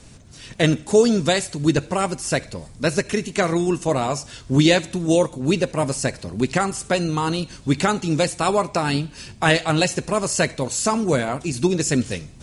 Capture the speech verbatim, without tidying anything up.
and co-invest with the private sector. That's a critical rule for us. We have to work with the private sector. We can't spend money, we can't invest our time uh, unless the private sector somewhere is doing the same thing.